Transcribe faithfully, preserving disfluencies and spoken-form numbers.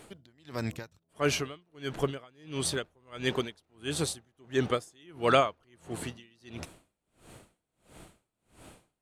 deux mille vingt-quatre. Franchement, pour une première année, nous c'est la première année qu'on a exposé, ça s'est plutôt bien passé. Voilà, après il faut fidéliser une